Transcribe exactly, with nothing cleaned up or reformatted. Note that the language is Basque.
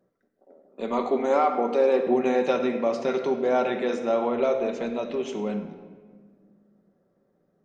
Emakumea botere guneetatik baztertu beharrik ez dagoela defendatu zuen.